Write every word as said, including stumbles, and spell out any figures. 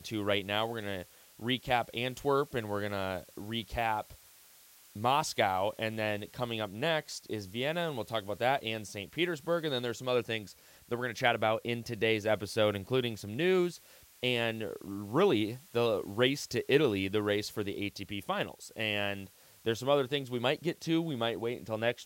to right now. We're going to recap Antwerp, and we're going to recap Moscow, and then coming up next is Vienna, and we'll talk about that, and Saint Petersburg, and then there's some other things that we're going to chat about in today's episode, including some news, and really the race to Italy, the race for the A T P Finals. And there's some other things we might get to. We might wait until next